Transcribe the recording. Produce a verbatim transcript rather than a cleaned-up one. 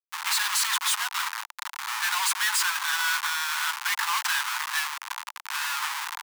Ze zijn steeds besmettelijker. En als mensen uh, uh, een prik gehad hebben en uh,